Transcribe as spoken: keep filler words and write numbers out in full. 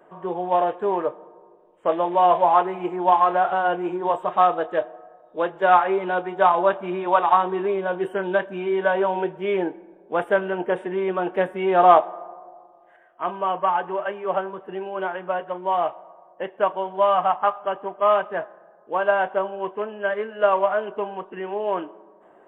عبده ورسوله صلى الله عليه وعلى آله وصحابته والداعين بدعوته والعاملين بسنته إلى يوم الدين وسلم تسليما كثيرا. أما بعد، أيها المسلمون عباد الله، اتقوا الله حق تقاته ولا تموتن إلا وأنتم مسلمون.